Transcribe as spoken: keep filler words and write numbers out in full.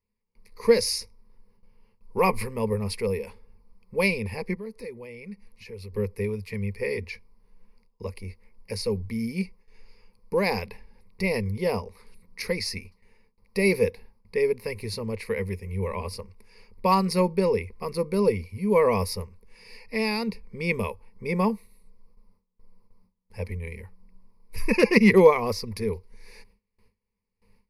Chris. Rob from Melbourne, Australia. Wayne. Happy birthday, Wayne. Shares a birthday with Jimmy Page. Lucky S O B. Brad. Danielle. Tracy. David. David, thank you so much for everything. You are awesome. Bonzo Billy. Bonzo Billy, you are awesome. And Mimo. Mimo, Happy New Year. You are awesome too.